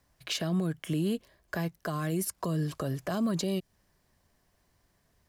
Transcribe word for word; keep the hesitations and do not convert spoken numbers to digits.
रिक्षा म्हटली काय काळीज कलकलता म्हजें.